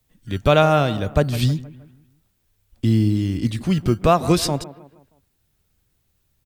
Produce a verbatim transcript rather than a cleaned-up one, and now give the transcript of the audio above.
Il est pas là, il a pas de vie. Et, et du coup, il peut pas ressentir.